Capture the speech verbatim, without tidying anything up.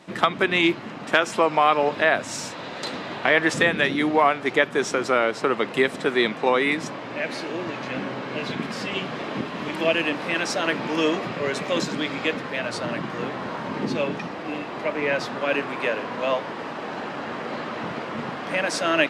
Company Tesla Model S. I understand that you wanted to get this as a sort of a gift to the employees? Absolutely, Jim. As you can see, we bought it in Panasonic blue, or as close as we could get to Panasonic blue. So you probably ask, why did we get it? Well, Panasonic